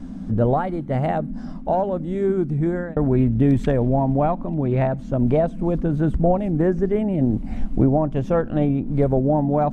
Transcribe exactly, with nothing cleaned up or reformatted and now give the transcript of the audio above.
Delighted to have all of you here. We do say a warm welcome. We have some guests with us this morning visiting, and we want to certainly give a warm welcome